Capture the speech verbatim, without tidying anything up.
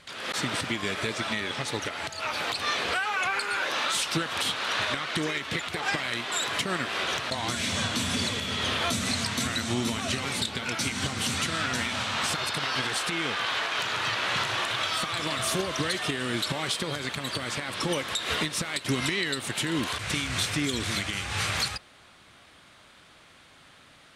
Seems to be the designated hustle guy. Stripped, knocked away, picked up by Turner. Bosch trying to move on Johnson. Double team comes from Turner, and Souths come up with a steal. Five on four break here as Bosch still hasn't come across half court. Inside to Amir for two. Team steals in the game.